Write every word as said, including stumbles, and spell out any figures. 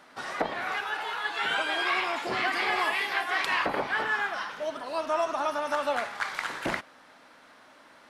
捞不倒，捞不倒，捞不倒，捞不倒，捞不倒。